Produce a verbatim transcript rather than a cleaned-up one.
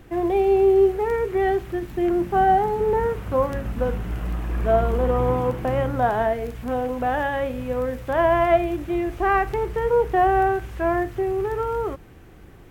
They're dressed to sing fine, of course, but the little penknife hung by your side. You talk it and talk, are too little.